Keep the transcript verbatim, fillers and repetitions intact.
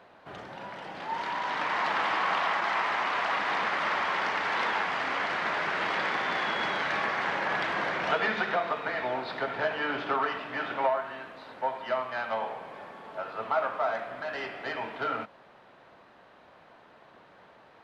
The music of the Beatles continues to reach musical audiences, both young and old. As a matter of fact, many Beatles tunes